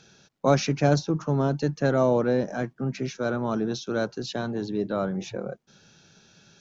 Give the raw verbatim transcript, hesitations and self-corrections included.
با شکست حکومت ترائوره اکنون کشور مالی به صورت چند حزبی اداره میشود.